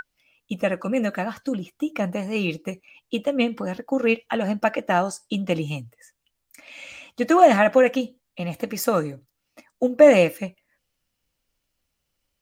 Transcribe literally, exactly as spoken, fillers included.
Y te recomiendo que hagas tu listica antes de irte y también puedes recurrir a los empaquetados inteligentes. Yo te voy a dejar por aquí, en este episodio, un P D F